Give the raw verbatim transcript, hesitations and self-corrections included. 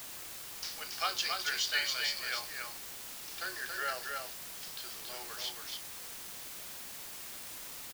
When punching, punching through stainless, stainless steel, steel, turn your turn drill, drill to the lower